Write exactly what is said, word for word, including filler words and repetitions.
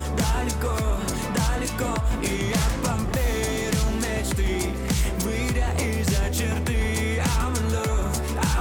далеко, далеко. И я поверю в мечты, выйдя из-за черты. I'm in love.